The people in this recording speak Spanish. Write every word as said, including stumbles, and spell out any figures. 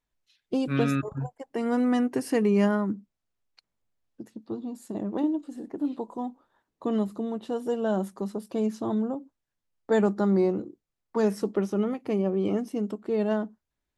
Y pues Mm, lo que tengo en mente sería, pues, ¿qué podría ser? Bueno, pues es que tampoco conozco muchas de las cosas que hizo AMLO, pero también, pues su persona me caía bien, siento que era